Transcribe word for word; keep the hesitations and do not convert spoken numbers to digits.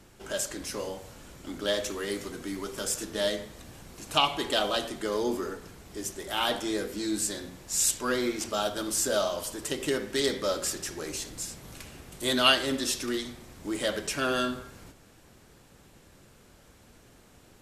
Pest Control. I'm glad you were able to be with us today. The topic I'd like to go over is the idea of using sprays by themselves to take care of bed bug situations. In our industry, we have a term